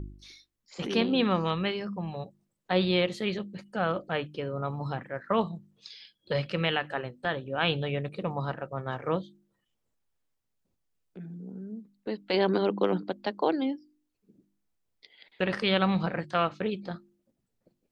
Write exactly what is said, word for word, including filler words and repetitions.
Es que mi Sí. mamá me dijo como ayer se hizo pescado, ahí quedó una mojarra roja. Entonces que me la calentara. Y yo, ay, no, yo no quiero mojarra con arroz. Mm, Pues pega mejor con los patacones. Pero es que ya la mojarra estaba frita.